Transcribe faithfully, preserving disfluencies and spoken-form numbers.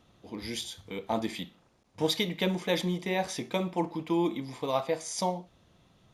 juste euh, un défi. Pour ce qui est du camouflage militaire, c'est comme pour le couteau, il vous faudra faire cent